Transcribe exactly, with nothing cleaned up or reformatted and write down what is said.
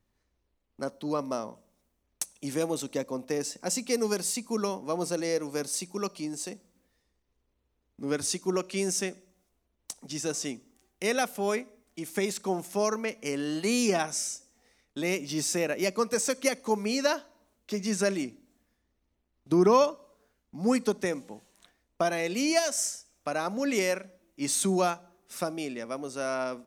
na tua mão. E vemos o que acontece. Assim que no versículo, vamos a ler o versículo quinze. No versículo quinze, diz assim: ela foi e fez conforme Elias lhe dissera. E aconteceu que a comida, que diz ali, durou muito tempo. Para Elias, para a mulher e sua família. Vamos a